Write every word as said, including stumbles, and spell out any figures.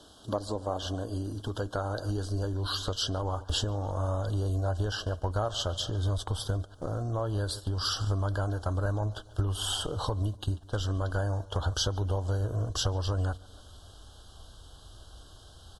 bardzo ważne i tutaj ta jezdnia już zaczynała się jej nawierzchnia pogarszać, w związku z tym no jest już wymagany tam remont, plus chodniki też wymagają trochę przebudowy, przełożenia.